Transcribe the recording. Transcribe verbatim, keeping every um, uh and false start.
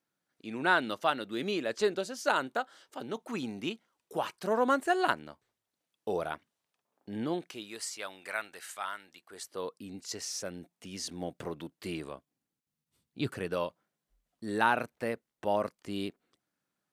In un anno fanno duemilacentosessanta, fanno quindi quattro romanzi all'anno. Ora, non che io sia un grande fan di questo incessantismo produttivo. Io credo l'arte porti